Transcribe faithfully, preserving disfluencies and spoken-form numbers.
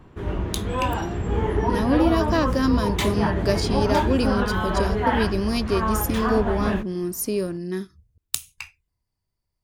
Nawulirako agamba nti omugga Kiyira guli mu kifo kyakubiri mu egyo egisinga obuwanvu mu nsi yonna.